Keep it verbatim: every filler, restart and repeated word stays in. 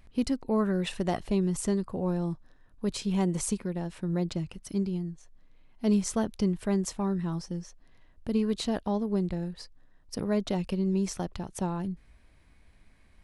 He took orders for that famous Seneca oil, which he had the secret of from Red Jacket's Indians, and he slept in friends' farmhouses, but he would shut all the windows, so Red Jacket and me slept outside.